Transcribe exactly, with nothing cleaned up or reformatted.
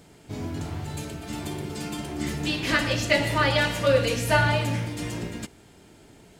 Wie kann ich denn feiern, fröhlich sein?